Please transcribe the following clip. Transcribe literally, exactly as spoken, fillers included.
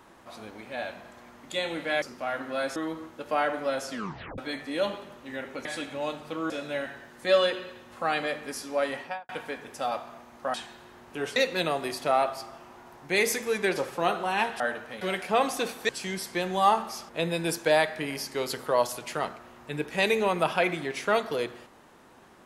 that we had. Again, we've added some fiberglass through the fiberglass here. A big deal. You're going to put actually going through in there, fill it, prime it. This is why you have to fit the top. There's fitment on these tops. Basically, there's a front latch to paint. When it comes to fit, two spin locks, and then this back piece goes across the trunk. And depending on the height of your trunk lid,